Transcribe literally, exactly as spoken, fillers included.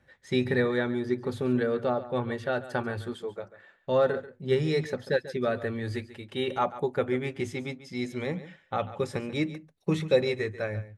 सीख रहे हो या म्यूजिक को सुन रहे हो तो आपको हमेशा अच्छा महसूस होगा। और यही एक सबसे अच्छी बात है म्यूजिक की, कि आपको कभी भी किसी भी चीज में आपको संगीत खुश कर ही देता है।